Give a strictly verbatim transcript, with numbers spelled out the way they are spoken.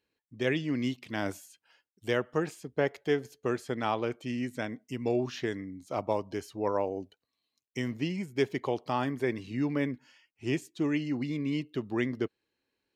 their uniqueness, their perspectives, personalities, and emotions about this world. In these difficult times in human history, we need to bring the